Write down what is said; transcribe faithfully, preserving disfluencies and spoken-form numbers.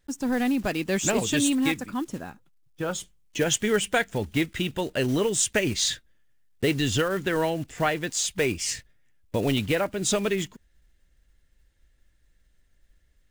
to hurt anybody. There sh- no, it shouldn't even give, have to come to that. Just, just be respectful. Give people a little space. They deserve their own private space. But when you get up in somebody's